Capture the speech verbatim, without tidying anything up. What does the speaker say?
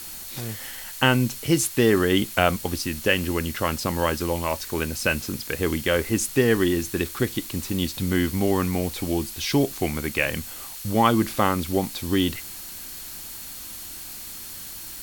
Mm. And his theory, um, obviously the danger when you try and summarise a long article in a sentence, but here we go. His theory is that if cricket continues to move more and more towards the short form of the game, why would fans want to read